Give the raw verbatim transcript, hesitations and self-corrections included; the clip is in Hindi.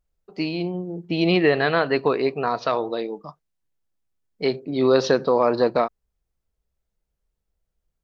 तीन तीन ही देना है ना, देखो एक नासा होगा ही होगा, एक यूएस है तो हर जगह।